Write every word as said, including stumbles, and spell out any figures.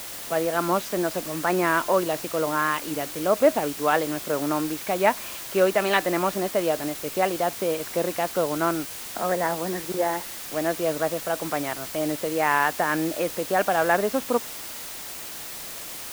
Pues digamos, nos acompaña hoy la psicóloga Iratxe López, habitual en nuestro Egunon Bizkaia, que hoy también la tenemos en este día tan especial. Iratxe, eskerrik asko, Egunon. Hola, buenos días. Buenos días, gracias por acompañarnos en este día tan especial para hablar de esos pro